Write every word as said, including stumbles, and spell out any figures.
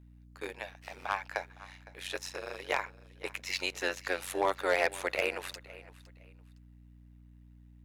kunnen en maken. Dus dat, uh, ja, ik, het is niet dat ik een voorkeur heb voor het een of het een.